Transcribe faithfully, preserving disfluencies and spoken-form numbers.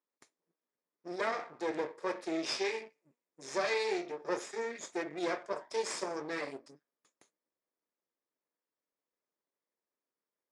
las de le protéger, Zayd refuse de lui apporter son aide.